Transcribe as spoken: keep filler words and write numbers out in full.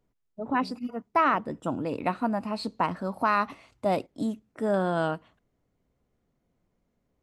荷花是它的大的种类，然后呢，它是百合花的一个